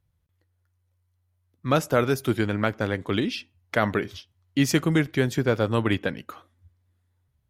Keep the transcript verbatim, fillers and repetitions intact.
Más tarde estudió en el Magdalen College, Cambridge, y se convirtió en ciudadano británico.